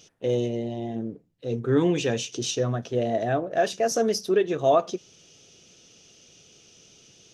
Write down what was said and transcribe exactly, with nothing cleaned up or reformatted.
é, é grunge, acho que chama, que é, é, acho que é essa mistura de rock